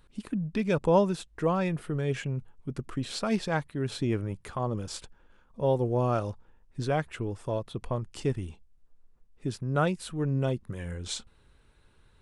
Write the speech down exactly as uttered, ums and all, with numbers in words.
he could dig up all this dry information with the precise accuracy of an economist, all the while his actual thoughts upon Kitty. His nights were nightmares.